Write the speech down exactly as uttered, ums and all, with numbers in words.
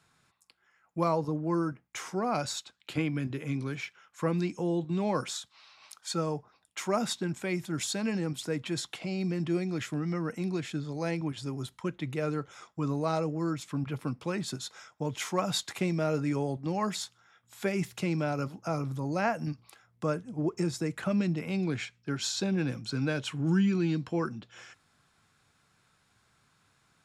while the word trust came into English from the Old Norse. So trust and faith are synonyms. They just came into English. Remember, English is a language that was put together with a lot of words from different places. Well, trust came out of the Old Norse. Faith came out of, out of the Latin. But as they come into English, they're synonyms, and that's really important.